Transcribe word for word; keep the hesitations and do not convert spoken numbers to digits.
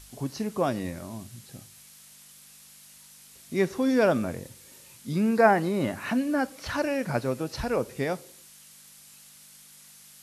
고칠 거 아니에요. 그렇죠? 이게 소유자란 말이에요. 인간이 한낱 차를 가져도 차를 어떻게 해요?